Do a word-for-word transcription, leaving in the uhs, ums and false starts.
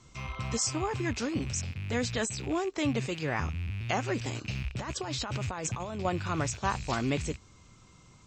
The store of your dreams. There's just one thing to figure out. Everything. That's why Shopify's all-in-one commerce platform makes it